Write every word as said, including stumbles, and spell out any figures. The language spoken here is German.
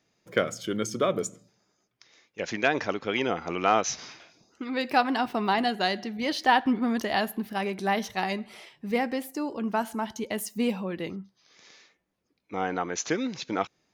Podcast. Schön, dass du da bist. Ja, vielen Dank. Hallo Carina, hallo Lars. Willkommen auch von meiner Seite. Wir starten immer mit der ersten Frage gleich rein. Wer bist du und was macht die S W Holding? Mein Name ist Tim, ich bin